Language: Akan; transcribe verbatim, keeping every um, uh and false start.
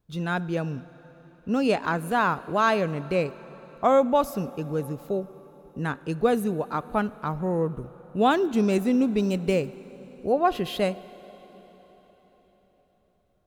gyinabea mu no yɛ adze a wɔayɛ no dɛ ɔrebɔsom eguazifo na eguazi wɔ akwan ahorow do. Wɔn dwumadzi no bi nye dɛ wɔwɔhwehwɛ